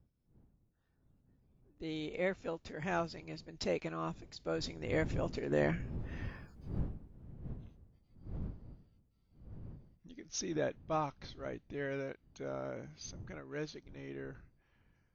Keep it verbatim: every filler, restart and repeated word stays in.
the air filter housing has been taken off, exposing the air filter there. You can see that box right there, that uh, some kind of resonator